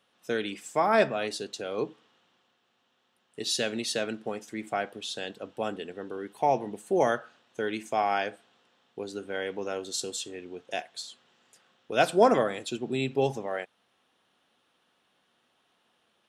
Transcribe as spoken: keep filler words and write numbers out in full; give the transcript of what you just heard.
thirty-five isotope is seventy-seven point three five percent abundant. Remember, recall from before, thirty-five was the variable that was associated with X. Well, that's one of our answers, but we need both of our answers.